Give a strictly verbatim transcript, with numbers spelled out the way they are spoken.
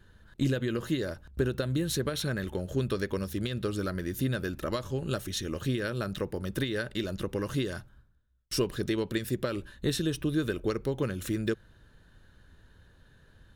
Y la biología, pero también se basa en el conjunto de conocimientos de la medicina del trabajo, la fisiología, la antropometría y la antropología. Su objetivo principal es el estudio del cuerpo con el fin de